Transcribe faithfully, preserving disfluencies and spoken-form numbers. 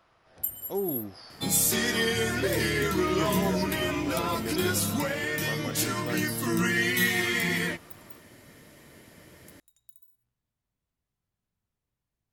Oh. Sitting here alone in darkness, waiting to be free.